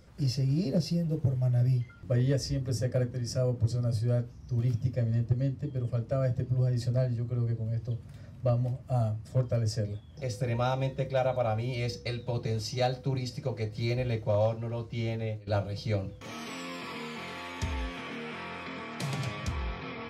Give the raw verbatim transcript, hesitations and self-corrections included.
y seguir haciendo por Manabí. Bahía siempre se ha caracterizado por ser una ciudad turística eminentemente, pero faltaba este plus adicional y yo creo que con esto vamos a fortalecerla. Extremadamente clara para mí es el potencial turístico que tiene el Ecuador, no lo tiene la región.